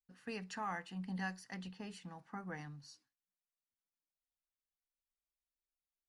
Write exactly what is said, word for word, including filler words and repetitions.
free of charge and conducts educational programs.